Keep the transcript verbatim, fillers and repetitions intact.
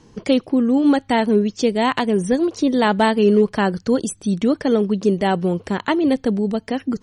kai kulu mataran wicega aga zarmkin labarai no karto studio kalangu ginda bonka Aminata Bubakar